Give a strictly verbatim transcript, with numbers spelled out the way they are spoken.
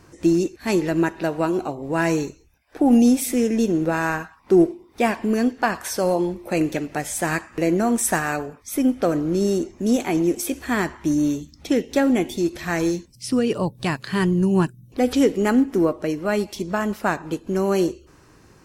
ติให้ระมัดระวังเอาไว้ผู้มีชื่อลิ่นว่าตุกจากเมืองปากซองแขวงจำปาสักและน้องสาวซึ่งตอนนี้มีอายุสิบห้าปีถูกเจ้าหน้าที่ไทยช่วยออกจากห้านนวดและถูกนำตัวไปไว้ที่บ้านฝากเด็กน้อย